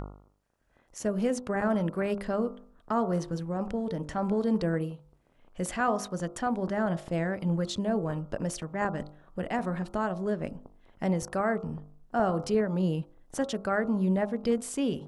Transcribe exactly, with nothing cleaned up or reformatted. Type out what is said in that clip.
So his brown and gray coat always was rumpled and tumbled and dirty. His house was a tumble-down affair in which no one but Mister Rabbit would ever have thought of living. And his garden, oh dear me, such a garden you never did see.